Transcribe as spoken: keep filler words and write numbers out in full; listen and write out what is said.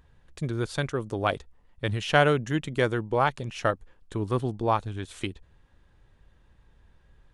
into the center of the light, and his shadow drew together black and sharp to a little blot at his feet.